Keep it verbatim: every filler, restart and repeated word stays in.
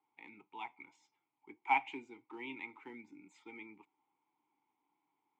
in the blackness, with patches of green and crimson swimming before.